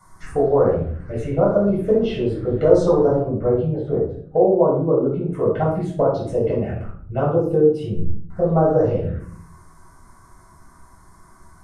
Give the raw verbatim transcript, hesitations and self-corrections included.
touring as he not only finishes but does so without even breaking a sweat, all while you are looking for a comfy spot to take a nap. Number thirteen. The Mother Hen.